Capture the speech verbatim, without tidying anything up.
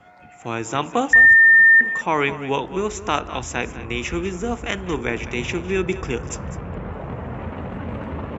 For example, coring work will start outside the nature reserve and no vegetation will be cleared.